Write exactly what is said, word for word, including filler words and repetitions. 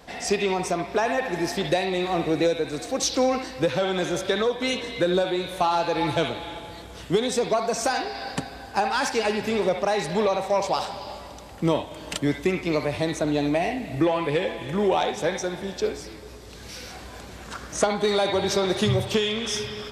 Sitting on some planet with his feet dangling onto the earth as his footstool, the heaven as his canopy, the loving Father in heaven. When you say God the Son, I'm asking, are you thinking of a prize bull or a Volkswagen? No. You're thinking of a handsome young man, blonde hair, blue eyes, handsome features. Something like what you saw in the King of Kings.